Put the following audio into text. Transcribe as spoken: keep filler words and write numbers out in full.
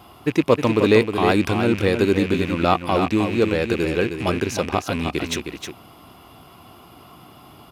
രണ്ടായിരത്തി പത്തൊമ്പതിലെ ആയുധങ്ങൾ ഭേദഗതി ബില്ലിനുള്ള ഔദ്യോഗിക ഭേദഗതികൾ മന്ത്രിസഭ അംഗീകരിച്ചു.